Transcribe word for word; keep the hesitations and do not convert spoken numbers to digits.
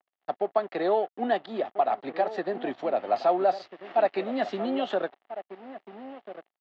Zapopan creó una guía para aplicarse dentro y fuera de las aulas para que niñas y niños se